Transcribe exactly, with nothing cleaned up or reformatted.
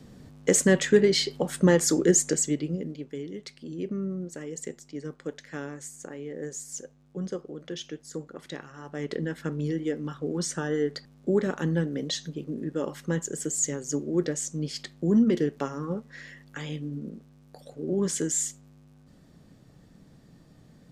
es natürlich oftmals so ist, dass wir Dinge in die Welt geben, sei es jetzt dieser Podcast, sei es unsere Unterstützung auf der Arbeit, in der Familie, im Haushalt oder anderen Menschen gegenüber. Oftmals ist es ja so, dass nicht unmittelbar ein großes